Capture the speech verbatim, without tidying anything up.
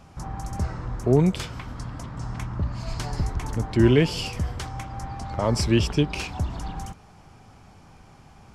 Und natürlich, ganz wichtig,